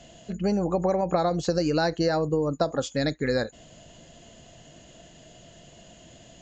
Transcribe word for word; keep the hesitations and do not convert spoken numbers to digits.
Twin ಉಪಕ್ರಮ ಪ್ರಾರಂಭಿಸಿದ ಇಲಾಖೆ ಯಾವುದು ಅಂತ ಪ್ರಶ್ನೆಯನ್ನು ಕೇಳಿದ್ದಾರೆ.